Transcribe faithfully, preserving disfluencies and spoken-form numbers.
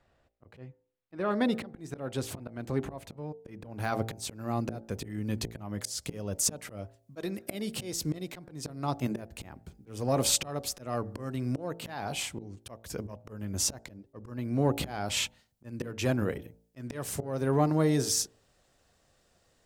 Okay? And there are many companies that are just fundamentally profitable. They don't have a concern around that, that their unit economics scale, et cetera. But in any case, many companies are not in that camp. There's a lot of startups that are burning more cash, we'll talk about burn in a second, are burning more cash than they're generating. And therefore, their runway is